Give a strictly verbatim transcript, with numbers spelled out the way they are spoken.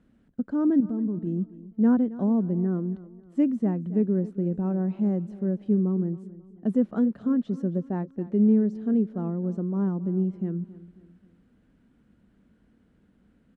A common bumblebee, not at all benumbed, zigzagged vigorously about our heads for a few moments, as if unconscious of the fact that the nearest honey flower was a mile beneath him.